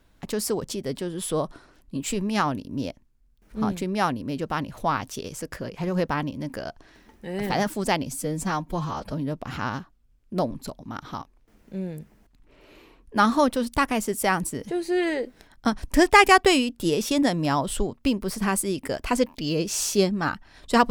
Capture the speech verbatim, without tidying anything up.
就是我记得就是说你去庙里面，好、嗯、去庙里面就帮你化解也是可以，他就会把你那个、嗯、反正附在你身上不好的东西就把它弄走嘛，哈，嗯，然后就是大概是这样子，就是嗯，可是大家对于碟仙的描述并不是它是一个，它是碟仙嘛，所以它不